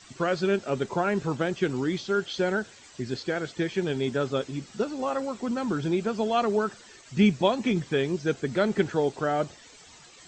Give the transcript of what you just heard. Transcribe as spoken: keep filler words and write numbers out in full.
president of the Crime Prevention Research Center. He's a statistician, and he does a he does a lot of work with numbers, and he does a lot of work debunking things that the gun control crowd